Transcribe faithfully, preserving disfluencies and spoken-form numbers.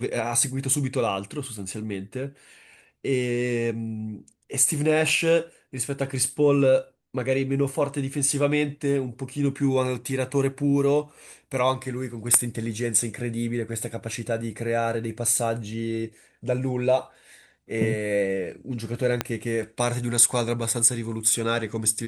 ha seguito subito l'altro, sostanzialmente. E, mh, e Steve Nash, rispetto a Chris Paul, magari meno forte difensivamente, un pochino più eh, tiratore puro, però anche lui con questa intelligenza incredibile, questa capacità di creare dei passaggi dal nulla. E un giocatore anche che parte di una squadra abbastanza rivoluzionaria come, Steve-